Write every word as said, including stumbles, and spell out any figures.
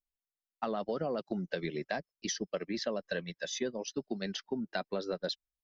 Elabora la comptabilitat i supervisa la tramitació dels documents comptables de despesa.